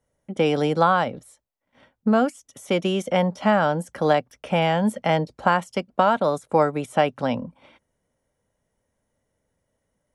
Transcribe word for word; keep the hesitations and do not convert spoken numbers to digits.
Daily lives. Most cities and towns collect cans and plastic bottles for recycling.